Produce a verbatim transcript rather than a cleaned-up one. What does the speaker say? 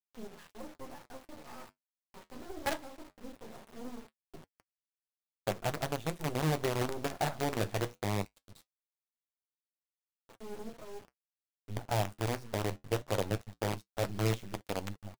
في حياته بقى او كده، كمان برضه ممكن تبقى كمان. طب انا انا شايف ان هم بيعملوا ده اهون من حاجات تانية. اه في ناس كانت بتجيب كرامتها خالص، طب ماشي بتجيب كرامتها